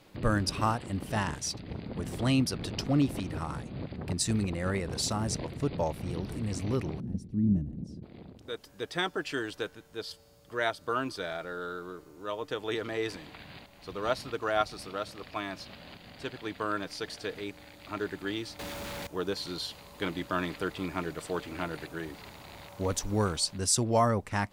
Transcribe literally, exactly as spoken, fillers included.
burns hot and fast, with flames up to twenty feet high, consuming an area the size of a football field in as little as three minutes. The, the temperatures that th this grass burns at are relatively amazing. So the rest of the grasses, the rest of the plants, typically burn at six to eight hundred degrees, where this is going to be burning thirteen hundred to fourteen hundred degrees. What's worse, the saguaro cactus